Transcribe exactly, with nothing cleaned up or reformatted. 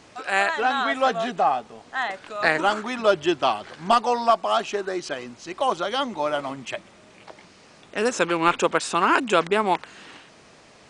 Eh, tranquillo agitato, ecco. Eh. tranquillo agitato, ma con la pace dei sensi, cosa che ancora non c'è. E adesso abbiamo un altro personaggio, abbiamo